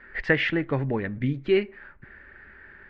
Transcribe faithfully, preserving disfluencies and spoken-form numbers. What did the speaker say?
Chceš-li kovbojem býti,